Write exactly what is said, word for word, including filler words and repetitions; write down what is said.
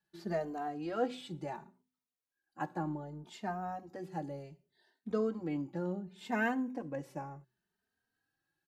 दुसऱ्यांना यश द्या. आता मन शांत झालंय. दोन मिनटं शांत बसा.